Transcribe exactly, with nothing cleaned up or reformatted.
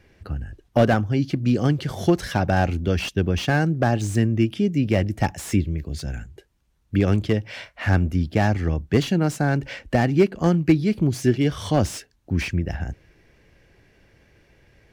کند. آدم‌هایی که بی آنکه خود خبر داشته باشند بر زندگی دیگری تأثیر می‌گذارند. بی آنکه همدیگر را بشناسند در یک آن به یک موسیقی خاص گوش می‌دهند.